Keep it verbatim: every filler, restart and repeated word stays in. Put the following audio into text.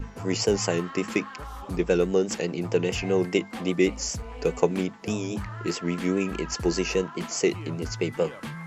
recent scientific developments and international de- debates, the committee is reviewing its position, it said in its paper.